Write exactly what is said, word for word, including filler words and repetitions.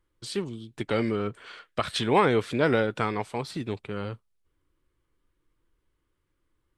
Si vous t'es quand même euh, parti loin et au final euh, t'as un enfant aussi, donc euh,